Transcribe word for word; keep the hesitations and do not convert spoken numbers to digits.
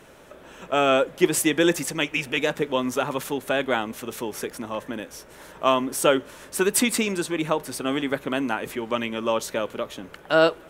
uh, give us the ability to make these big epic ones that have a full fairground for the full six and a half minutes. Um, so, so the two teams has really helped us, and I really recommend that if you're running a large-scale production. Uh,